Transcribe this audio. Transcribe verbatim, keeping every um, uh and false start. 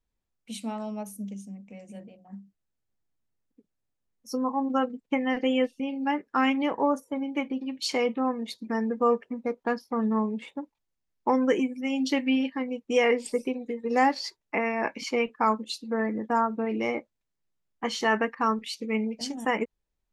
Pişman olmazsın kesinlikle izlediğine. O zaman onu da bir kenara yazayım ben. Aynı o senin dediğin gibi şeyde olmuştu. Ben de Walking Dead'den sonra olmuştu. Onu da izleyince bir hani diğer izlediğim diziler e, şey kalmıştı böyle daha böyle aşağıda kalmıştı benim Değil için. mi? Sen